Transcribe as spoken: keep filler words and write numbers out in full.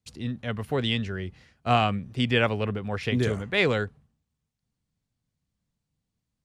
in, uh, before the injury, um, he did have a little bit more shake yeah. to him at Baylor.